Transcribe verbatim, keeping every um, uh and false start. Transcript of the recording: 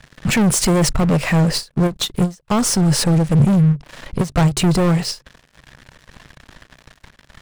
entrance to this public house, which is also a sort of an inn, is by two doors.